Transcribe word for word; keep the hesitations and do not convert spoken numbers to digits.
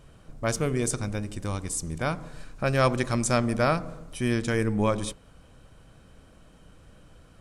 말씀을 위해서 간단히 기도하겠습니다. 하나님 아버지 감사합니다. 주일 저희를 모아주시